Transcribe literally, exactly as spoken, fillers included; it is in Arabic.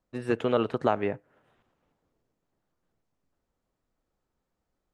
الزيتونة اللي تطلع بيها.